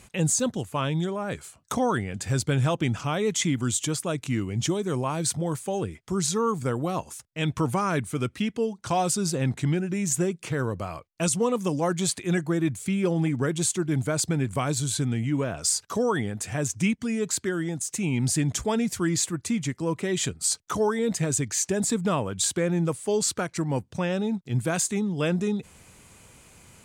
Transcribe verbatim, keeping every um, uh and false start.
and simplifying your life. Corient has been helping high achievers just like you enjoy their lives more fully, preserve their wealth, and provide for the people, causes, and communities they care about. As one of the largest integrated fee-only registered investment advisors in the U S, Corient has deeply experienced teams in twenty-three strategic locations. Corient has extensive knowledge spanning the full spectrum of planning, investing, lending,